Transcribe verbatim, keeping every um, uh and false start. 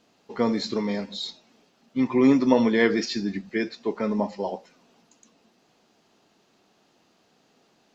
tocando instrumentos, incluindo uma mulher vestida de preto tocando uma flauta.